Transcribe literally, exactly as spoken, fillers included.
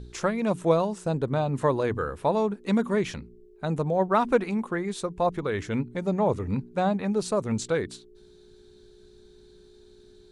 Train of wealth and demand for labor followed immigration and the more rapid increase of population in the northern than in the southern states.